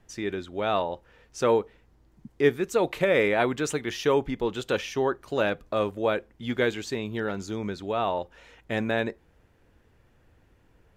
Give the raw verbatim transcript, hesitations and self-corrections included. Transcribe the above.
see it as well. So if it's okay, I would just like to show people just a short clip of what you guys are seeing here on Zoom as well. And then